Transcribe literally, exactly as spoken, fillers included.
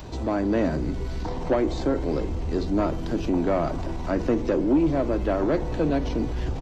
By man, quite certainly, is not touching God. I think that we have a direct connection